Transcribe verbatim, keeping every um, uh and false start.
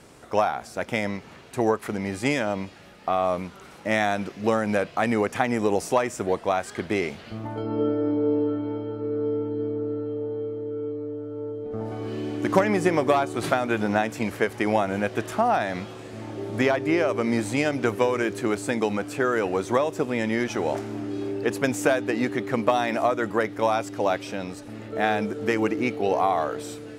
glass. I came to work for the museum um, and learned that I knew a tiny little slice of what glass could be. The Corning Museum of Glass was founded in nineteen fifty-one, and at the time, the idea of a museum devoted to a single material was relatively unusual. It's been said that you could combine other great glass collections and they would equal ours.